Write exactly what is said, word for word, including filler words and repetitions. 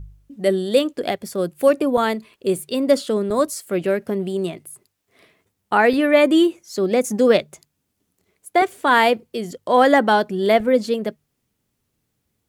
The link to episode forty-one is in the show notes for your convenience. Are you ready? So let's do it. Step five is all about leveraging the